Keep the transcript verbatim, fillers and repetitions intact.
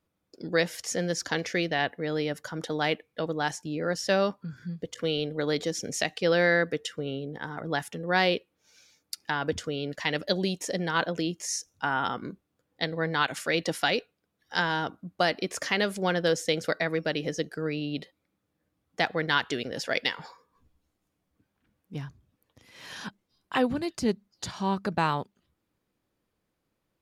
rifts in this country that really have come to light over the last year or so, mm-hmm. between religious and secular, between uh, left and right, uh, between kind of elites and not elites. Um, and we're not afraid to fight. Uh, but it's kind of one of those things where everybody has agreed that we're not doing this right now. Yeah. I wanted to talk about